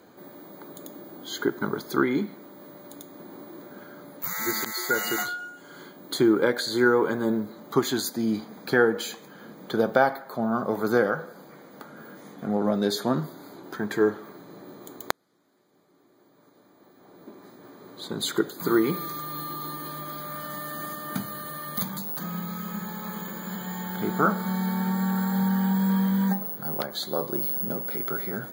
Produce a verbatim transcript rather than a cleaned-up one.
script number three. This one sets it to X zero and then pushes the carriage to that back corner over there. And we'll run this one. Printer send script three. Paper. My wife's lovely note paper here.